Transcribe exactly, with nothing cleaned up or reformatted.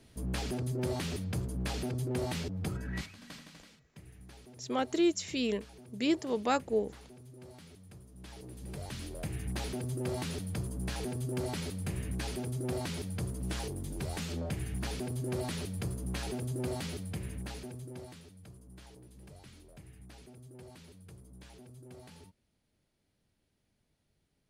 Смотреть фильм «Битва богов».